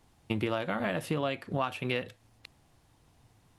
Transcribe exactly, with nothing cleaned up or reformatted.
and be like, all right, I feel like watching it.